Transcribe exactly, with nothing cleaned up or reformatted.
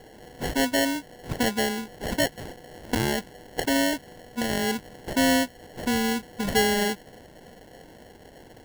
seven, seven, six, five, four, nine, two, two, zero.